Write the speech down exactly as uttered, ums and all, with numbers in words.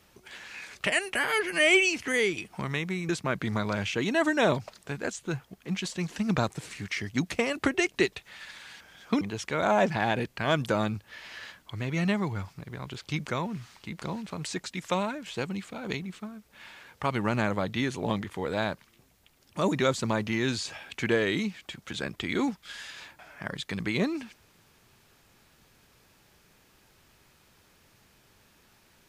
ten thousand eighty-three. Or maybe this might be my last show. You never know. That's the interesting thing about the future. You can't predict it. Who can just go, I've had it. I'm done. Or maybe I never will. Maybe I'll just keep going. Keep going until I'm sixty-five, seventy-five, eighty-five. Probably run out of ideas long before that. Well, we do have some ideas today to present to you. Harry's going to be in.